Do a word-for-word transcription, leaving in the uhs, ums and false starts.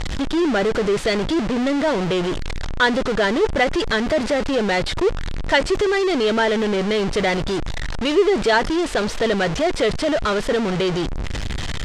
దేశానికి మరొక దేశానికి భిన్నంగా ఉండేవి. అందుకుగాను ప్రతి అంతర్జాతీయ మ్యాచ్కు ఖచ్చితమైన నియమాలను నిర్ణయించడానికి వివిధ జాతీయ సంస్థల మధ్య చర్చలు అవసరం ఉండేది.